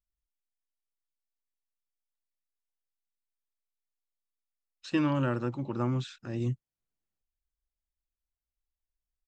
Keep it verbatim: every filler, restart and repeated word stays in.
Sí, no, la verdad concordamos ahí.